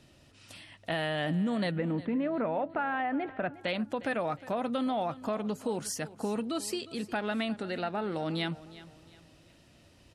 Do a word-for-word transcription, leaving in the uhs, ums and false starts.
Eh, non è venuto in Europa. Nel frattempo però accordo no, accordo forse, accordo sì, il Parlamento della Vallonia